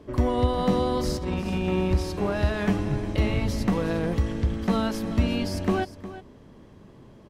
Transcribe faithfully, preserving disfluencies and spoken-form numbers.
Equals C squared, A squared, plus B squared.